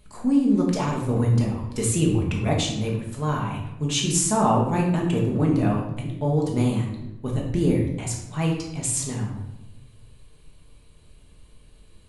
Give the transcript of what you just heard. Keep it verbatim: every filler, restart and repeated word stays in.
Queen looked out of the window to see in what direction they would fly when she saw right under the window an old man with a beard as white as snow.